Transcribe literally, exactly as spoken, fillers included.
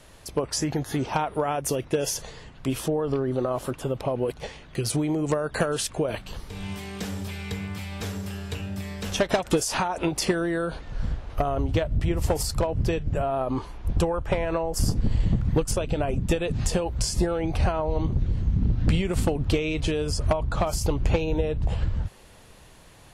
this book so you can see hot rods like this before they're even offered to the public, because we move our cars quick. Check out this hot interior. Um, you got beautiful sculpted um, door panels. Looks like an I Did It tilt steering column. Beautiful gauges, all custom painted.